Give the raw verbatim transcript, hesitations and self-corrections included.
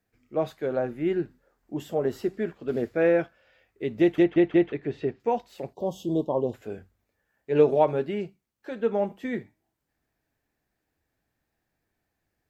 lorsque la ville où sont les sépulcres de mes pères est détruite et que ses portes sont consumées par le feu. Et le roi me dit, que demandes-tu?